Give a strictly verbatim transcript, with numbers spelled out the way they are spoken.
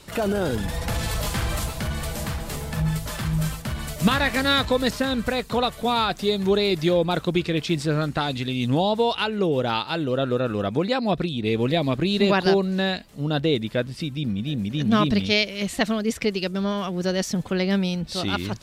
Maracanã. Maracanã come sempre, eccola qua, T M V Radio, Marco Piccheri e Cinzia Sant'Angeli di nuovo. Allora, allora, allora, allora, vogliamo aprire, vogliamo aprire Guarda, con una dedica? Sì, dimmi, dimmi, dimmi. No, dimmi. Perché Stefano Discreti, che abbiamo avuto adesso un collegamento, sì. ha fatto